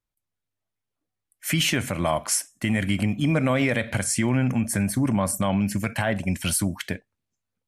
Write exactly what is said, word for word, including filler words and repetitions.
Fischer Verlags, den er gegen immer neue Repressionen und Zensurmaßnahmen zu verteidigen versuchte.